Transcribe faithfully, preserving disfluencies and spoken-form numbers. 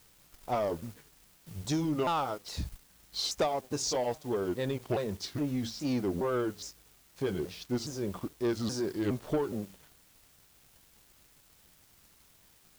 Um, do not stop the software at any point until you see the words finished. This is, inc this is important.